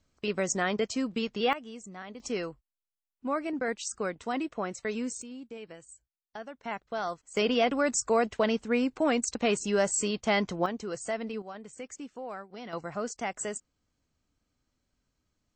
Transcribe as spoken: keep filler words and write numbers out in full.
Beavers nine to two beat the Aggies nine to two. Morgan Birch scored twenty points for U C Davis. Other Pac twelve, Sadie Edwards scored twenty-three points to pace U S C ten to one to a seventy-one to sixty-four win over host Texas.